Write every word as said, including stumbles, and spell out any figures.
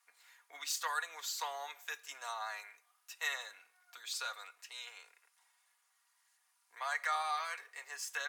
We'll be starting with Psalm fifty-nine, ten through seventeen. My God, in his steadfast